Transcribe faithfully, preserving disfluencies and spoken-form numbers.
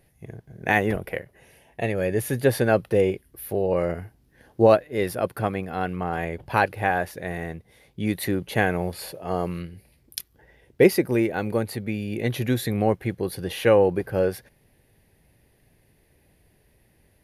You know, nah, you don't care. Anyway, this is just an update for what is upcoming on my podcast and YouTube channels. Um, basically, I'm going to be introducing more people to the show because